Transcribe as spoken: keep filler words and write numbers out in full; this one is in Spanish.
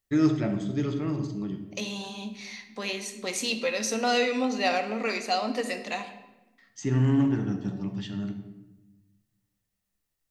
Tienes los planos, tú tienes los planos, los tengo yo. Eh, pues, pues sí, pero eso no debimos de haberlo revisado antes de entrar. Sí, no, no, no, pero, pero, pero te lo pasaron algo.